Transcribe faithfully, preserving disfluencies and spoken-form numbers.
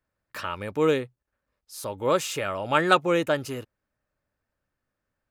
खांबे पळय, सगळो शेळो मांडला पळय तांचेर.